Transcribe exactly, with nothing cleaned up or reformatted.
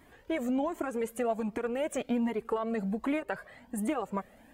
и вновь разместила в интернете и на рекламных буклетах, сделав